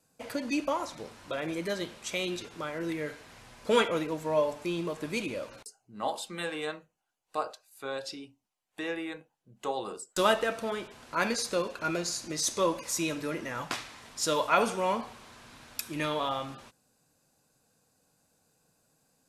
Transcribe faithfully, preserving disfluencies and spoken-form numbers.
It could be possible, but I mean, it doesn't change my earlier point or the overall theme of the video. Not million, but thirty billion dollars. So at that point, I misspoke. I mis misspoke. See, I'm doing it now. So I was wrong. You know, um...